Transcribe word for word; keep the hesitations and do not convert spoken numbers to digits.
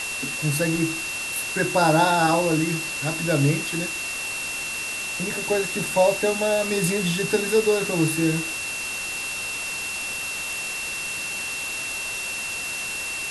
consegue preparar a aula ali rapidamente, né? A única coisa que falta é uma mesinha digitalizadora para você, né?